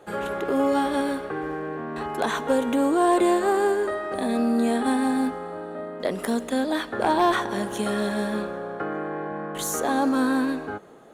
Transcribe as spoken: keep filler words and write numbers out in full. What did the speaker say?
Dua telah berdua dengannya, dan kau telah bahagia bersama